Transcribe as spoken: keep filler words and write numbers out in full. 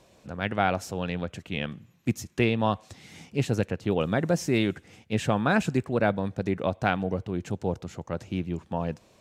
de megválaszolni, vagy csak ilyen pici téma, és ezeket jól megbeszéljük, és a második órában pedig a támogatói csoportosokat hívjuk majd